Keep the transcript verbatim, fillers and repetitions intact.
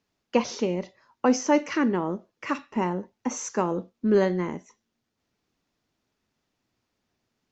Gellir, oesoedd canol, capel, ysgol, mlynedd.